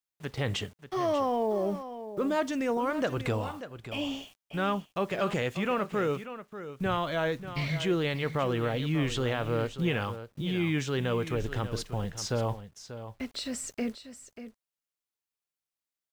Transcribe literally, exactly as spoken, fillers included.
Attention. Oh. Imagine the alarm Imagine that would the go off. That would go off. No? Okay, okay, if you don't okay, approve. You don't approve. No, I, no Julianne, you're probably Julianne, right. You're you usually right. have a, usually you know, a, you, you know, usually know which way the compass points, so. It just, it just, it